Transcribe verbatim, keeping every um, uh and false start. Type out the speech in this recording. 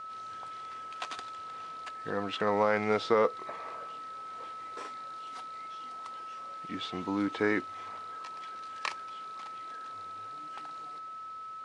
Here I'm just going to line this up. Use some blue tape.